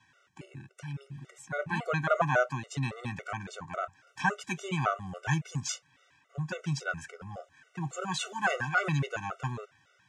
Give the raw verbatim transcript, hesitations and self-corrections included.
っていうタイミングですよね。やっぱりこれからまだあといちねんにねんでかかるでしょうから、短期的にはもう大ピンチ、本当にピンチなんですけども、でもこれは将来長い目で見たら多分